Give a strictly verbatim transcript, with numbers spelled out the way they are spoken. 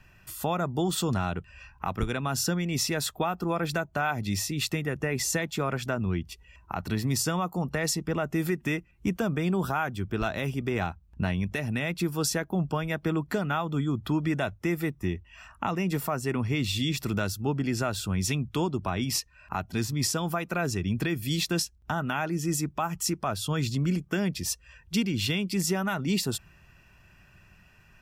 Fora Bolsonaro. A programação inicia às quatro horas da tarde e se estende até às sete horas da noite. A transmissão acontece pela T V T e também no rádio pela R B A. Na internet, você acompanha pelo canal do YouTube da T V T. Além de fazer um registro das mobilizações em todo o país, a transmissão vai trazer entrevistas, análises e participações de militantes, dirigentes e analistas